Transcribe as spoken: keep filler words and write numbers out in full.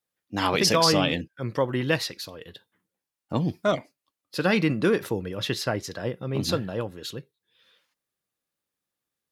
Now I it's exciting. I am probably less excited. Oh. Oh. Today didn't do it for me, I should say today. I mean, okay. Sunday, obviously.